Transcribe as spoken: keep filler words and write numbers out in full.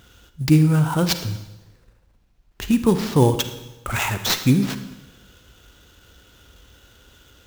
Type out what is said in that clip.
Dearer husband, people thought perhaps you've